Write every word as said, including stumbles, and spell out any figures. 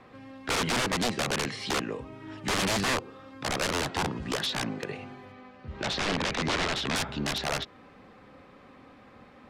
Pero yo no he venido a ver el cielo, yo he venido para ver la turbia sangre, la sangre que lleva las máquinas a las